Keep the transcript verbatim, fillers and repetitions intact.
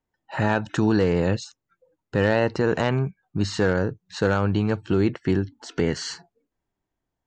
Have two layers, parietal and visceral, surrounding a fluid-filled space.